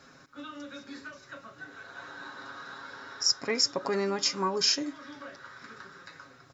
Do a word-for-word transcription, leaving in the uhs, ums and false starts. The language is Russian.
спрей спокойной ночи малыши.